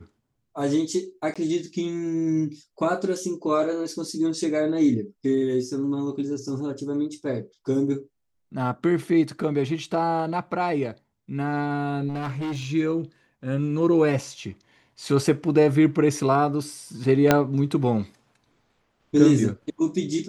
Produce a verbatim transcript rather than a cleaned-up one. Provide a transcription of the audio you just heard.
A gente acredita que em quatro a cinco horas nós conseguimos chegar na ilha, porque estamos numa localização relativamente perto. Câmbio. Ah, perfeito, Câmbio. A gente está na praia, na, na região eh, noroeste. Se você puder vir por esse lado, seria muito bom. Beleza. Câmbio. Eu vou pedir